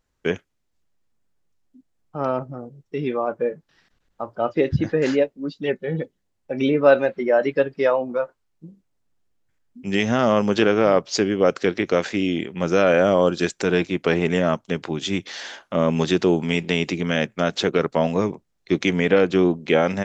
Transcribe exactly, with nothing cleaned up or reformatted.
पे। हाँ हाँ, सही बात है। आप काफी अच्छी पहेलियां पूछ लेते हैं। अगली बार मैं तैयारी करके आऊंगा। जी हाँ, और मुझे लगा आपसे भी बात करके काफी मजा आया, और जिस तरह की पहेलियां आपने पूछी, अ, मुझे तो उम्मीद नहीं थी कि मैं इतना अच्छा कर पाऊंगा, क्योंकि मेरा जो ज्ञान है